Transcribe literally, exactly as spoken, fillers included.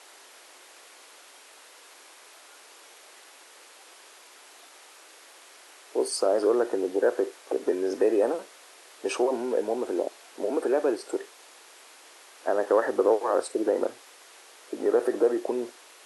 بص، عايز اقول لك ان الجرافيك بالنسبه لي انا مش هو المهم المهم في اللعبه. المهم في اللعبه الستوري. انا كواحد بدور على ستوري دايما، الجرافيك ده بيكون